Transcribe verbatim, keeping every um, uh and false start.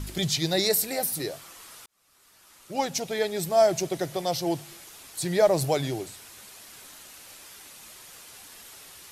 Причина есть следствие. Ой, что-то я не знаю, что-то как-то наша вот семья развалилась.